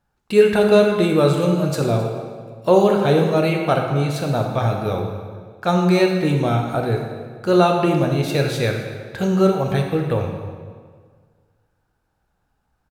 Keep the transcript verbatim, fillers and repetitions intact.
तीरथगढ़ दैबाज्रुम ओनसोलाव और हायुंआरि पार्कनि सोनाब बाहागोआव कांगेर दैमा आरो कोलाब दैमानि सेर सेर थोंगोर अन्थाइफोर दं।